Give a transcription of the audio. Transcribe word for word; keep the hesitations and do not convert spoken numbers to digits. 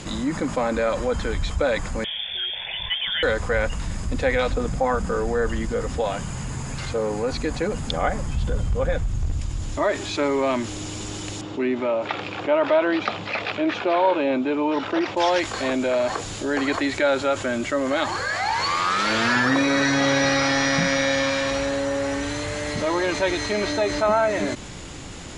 You can find out what to expect when you aircraft and take it out to the park or wherever you go to fly. So let's get to it. All right, just uh, go ahead. All right, so um, we've uh, got our batteries installed and did a little pre-flight, and uh, we're ready to get these guys up and trim them out. So we're going to take it two mistakes high and